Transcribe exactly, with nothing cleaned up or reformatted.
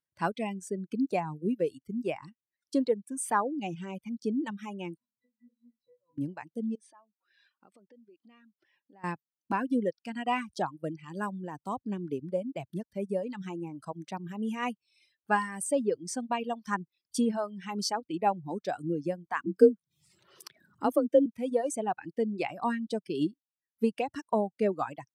Thảo Trang xin kính chào quý vị thính giả. Chương trình thứ sáu ngày hai tháng chín năm hai nghìn không trăm hai mươi hai. Những bản tin như sau. Ở phần tin Việt Nam là báo du lịch Canada chọn Vịnh Hạ Long là top năm điểm đến đẹp nhất thế giới năm hai nghìn không trăm hai mươi hai. Và xây dựng sân bay Long Thành chi hơn hai mươi sáu tỷ đồng hỗ trợ người dân tạm cư. Ở phần tin thế giới sẽ là bản tin giải oan cho khỉ. vê kép hát o kêu gọi đặt